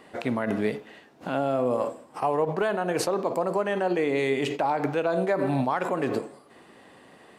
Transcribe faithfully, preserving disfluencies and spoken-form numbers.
ಹಾಕಿ ಮಾಡಿದ್ವಿ. ಅವರೊಬ್ಬರೇ ನನಗೆ ಸ್ವಲ್ಪ ಕೊನೆ ಕೊನೆಯಲ್ಲಿ ಇಷ್ಟ ಆಗದಿರಂಗೆ ಮಾಡ್ಕೊಂಡಿದ್ದು.